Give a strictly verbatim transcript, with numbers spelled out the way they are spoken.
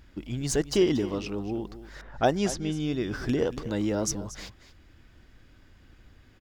и незатейливо живут. Они сменили хлеб на язву